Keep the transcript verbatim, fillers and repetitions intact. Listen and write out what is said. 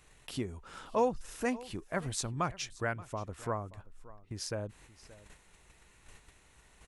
you. Oh, thank you ever so much, Grandfather Frog, he said.